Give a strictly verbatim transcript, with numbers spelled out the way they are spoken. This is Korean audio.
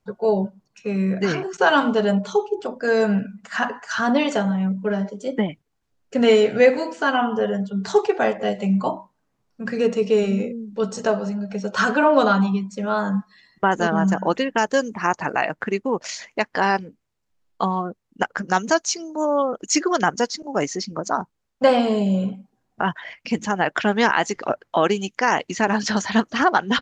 그리고 그 네, 한국 사람들은 턱이 조금 가, 가늘잖아요. 뭐라 해야 되지? 네. 근데 외국 사람들은 좀 턱이 발달된 거? 그게 되게 음, 멋지다고 생각해서 다 그런 건 아니겠지만 맞아, 맞아. 좀 어딜 가든 다 달라요. 그리고 약간, 어, 나, 그 남자친구, 지금은 남자친구가 있으신 거죠? 네. 아, 괜찮아요. 그러면 아직 어, 어리니까 이 사람 저 사람 다 만나봐요.